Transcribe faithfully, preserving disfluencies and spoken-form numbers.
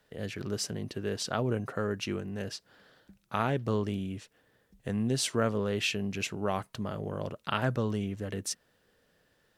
as you're listening to this, I would encourage you in this. I believe, and this revelation just rocked my world, I believe that it's